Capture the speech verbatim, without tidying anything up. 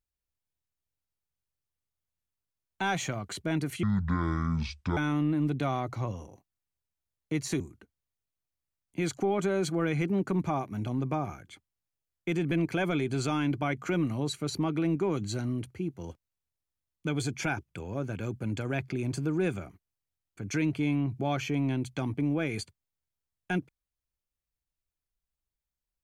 Ashok spent a few days down in the dark hole. It sued. His quarters were a hidden compartment on the barge. It had been cleverly designed by criminals for smuggling goods and people. There was a trapdoor that opened directly into the river, for drinking, washing, and dumping waste, and